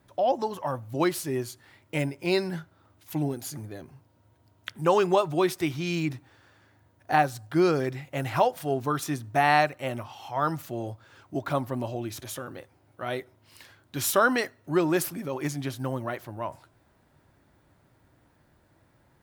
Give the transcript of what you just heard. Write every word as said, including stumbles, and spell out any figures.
All those are voices and influencing them. Knowing what voice to heed as good and helpful versus bad and harmful will come from the Holy Spirit's discernment, right? Discernment, realistically, though, isn't just knowing right from wrong.